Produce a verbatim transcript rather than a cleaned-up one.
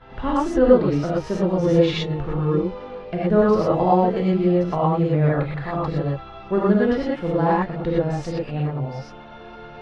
Possibilities of civilization in Peru, and those of all the Indians on the American continent, were limited for lack of domestic animals.